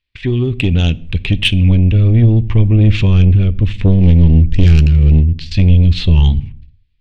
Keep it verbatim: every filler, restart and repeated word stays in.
If you're looking at the kitchen window, you'll probably find her performing on the piano and singing a song.